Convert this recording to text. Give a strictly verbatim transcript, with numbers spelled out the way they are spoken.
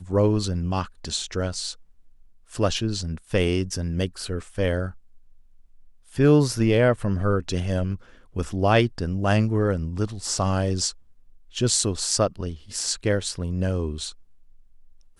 rose in mock distress, flushes and fades and makes her fair, fills the air from her to him with light and languor and little sighs, just so subtly he scarcely knows.